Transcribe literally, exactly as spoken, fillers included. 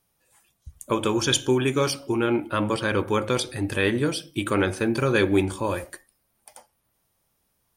Autobuses públicos unen ambos aeropuertos entre ellos y con el centro de Windhoek.